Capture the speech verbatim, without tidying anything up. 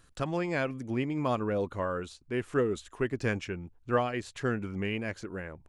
Tumbling out of the gleaming monorail cars, they froze to quick attention, their eyes turned to the main exit ramp.